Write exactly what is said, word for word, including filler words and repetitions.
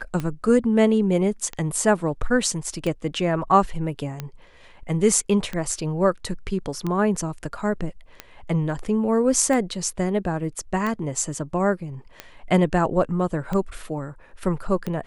took of a good many minutes and several persons to get the jam off him again, and this interesting work took people's minds off the carpet, and nothing more was said just then about its badness as a bargain, and about what Mother hoped for from coconut